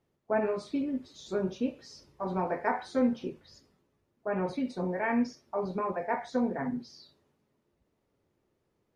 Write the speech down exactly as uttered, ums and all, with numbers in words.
Quan els fills són xics, els maldecaps són xics; quan els fills són grans, els maldecaps són grans.